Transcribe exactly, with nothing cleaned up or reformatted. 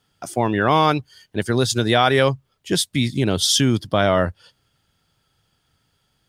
platform you're on. And if you're listening to the audio, just be, you know, soothed by our